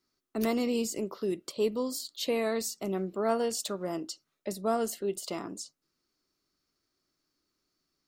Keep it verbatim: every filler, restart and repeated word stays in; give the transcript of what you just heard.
Amenities include tables, chairs, and umbrellas to rent, as well as food stands.